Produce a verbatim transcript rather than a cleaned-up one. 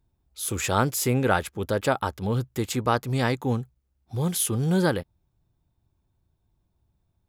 सुशांत सिंग राजपूताच्या आत्महत्येची बातमी आयकून मन सुन्न जालें.